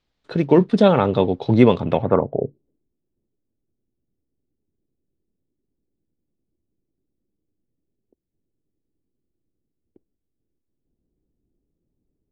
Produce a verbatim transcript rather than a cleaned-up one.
그리고 골프장을 안 가고 거기만 간다고 하더라고.